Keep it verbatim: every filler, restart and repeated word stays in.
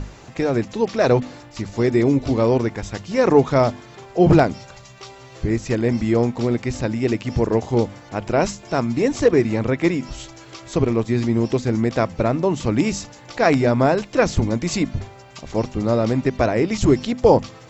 No queda del todo claro si fue de un jugador de casaquilla roja o blanca. Pese al envión con el que salía el equipo rojo, atrás también se verían requeridos. Sobre los diez minutos el meta Brandon Solís caía mal tras un anticipo. Afortunadamente para él y su equipo,